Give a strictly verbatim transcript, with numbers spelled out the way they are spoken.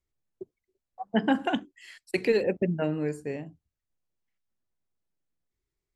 C'est que up and down, ouais, c'est.